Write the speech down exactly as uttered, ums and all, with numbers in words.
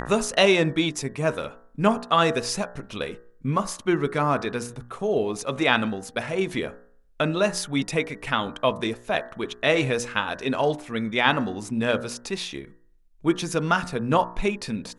Thus A and B together, not either separately, must be regarded as the cause of the animal's behavior, unless we take account of the effect which A has had in altering the animal's nervous tissue, which is a matter not patent